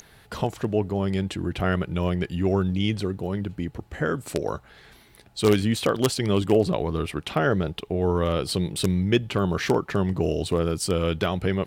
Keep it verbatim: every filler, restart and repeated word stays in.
comfortable going into retirement knowing that your needs are going to be prepared for. So as you start listing those goals out, whether it's retirement or uh, some some midterm or short-term goals, whether it's a down payment